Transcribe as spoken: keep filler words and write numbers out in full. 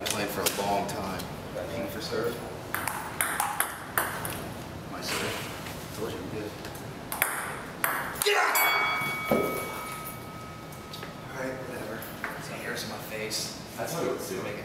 Playing for a long time. Got king for serve. My serve. Told you I'm good. Yeah! Alright, whatever. It's got hairs in my face. That's what it was doing.